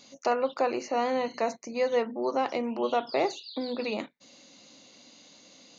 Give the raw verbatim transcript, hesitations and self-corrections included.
Está localizada en el Castillo de Buda en Budapest, Hungría.